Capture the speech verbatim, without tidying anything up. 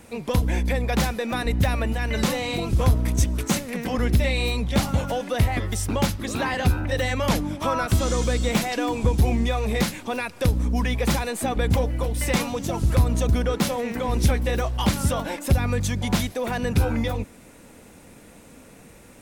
펜과 담배만 있다면 나는 랭보 치크치크 불을 땡겨 All the heavy smokers light up the demo 허나 서로에게 해로운 건 분명해 허나 또 우리가 사는 사회 곳곳에 무조건적으로 좋은 건 절대로 없어 사람을 죽이기도 하는 운명